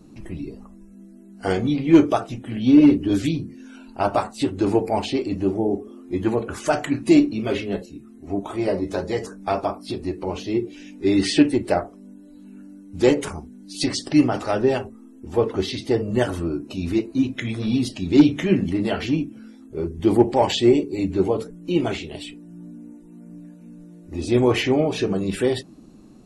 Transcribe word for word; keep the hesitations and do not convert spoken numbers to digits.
particulière, un milieu particulier de vie à partir de vos pensées et de vos et de votre faculté imaginative. Vous créez un état d'être à partir des pensées, et cet état d'être s'exprime à travers votre système nerveux qui véhiculise, qui véhicule l'énergie de vos pensées et de votre imagination. Les émotions se manifestent